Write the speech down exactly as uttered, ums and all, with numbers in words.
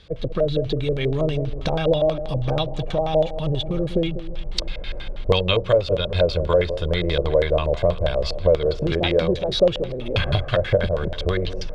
Expect the president to give a running dialogue about the trial on his Twitter feed? Well, no president has embraced the media the way Donald Trump has, whether it's video or tweets.